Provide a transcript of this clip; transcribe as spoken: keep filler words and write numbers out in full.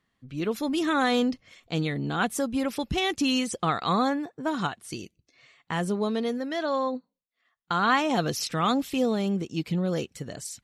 beautiful behind and your not so beautiful panties are on the hot seat. As a woman in the middle, I have a strong feeling that you can relate to this.